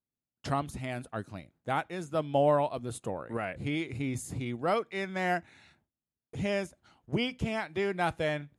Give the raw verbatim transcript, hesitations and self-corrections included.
Trump's hands are clean. That is the moral of the story. Right. He he's he wrote in there his we can't do nothing.